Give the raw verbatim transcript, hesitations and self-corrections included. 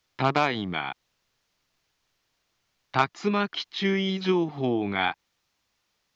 ただいま。竜巻注意情報が